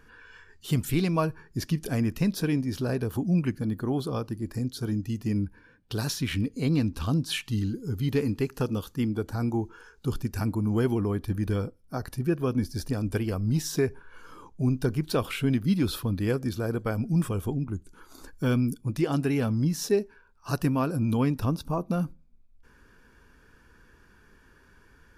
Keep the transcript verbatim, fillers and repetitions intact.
Ich empfehle mal, es gibt eine Tänzerin, die ist leider verunglückt, eine großartige Tänzerin, die den klassischen engen Tanzstil wieder entdeckt hat, nachdem der Tango durch die Tango Nuevo-Leute wieder aktiviert worden ist. Das ist die Andrea Misse. Und da gibt's auch schöne Videos von der, die ist leider bei einem Unfall verunglückt. Und die Andrea Misse hatte mal einen neuen Tanzpartner.